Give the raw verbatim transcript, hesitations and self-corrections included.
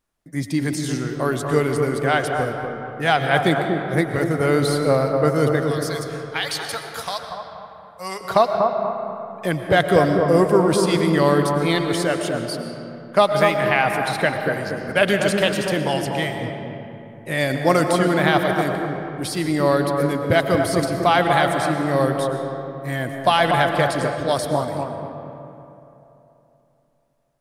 these defenses are, are as good as those guys. But yeah, I mean, I think I think both of those uh, both of those make a lot of sense. I actually took Kupp, uh, Kupp and Beckham over receiving yards and receptions. Kupp is eight and a half, which is kind of crazy. But that dude just catches ten balls a game, and one hundred two and a half, I think, receiving yards, and then Beckham sixty-five and a half receiving yards and five and a half catches at plus money.